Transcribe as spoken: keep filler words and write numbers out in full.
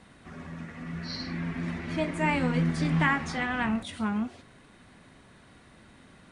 现在有一只大蟑螂床。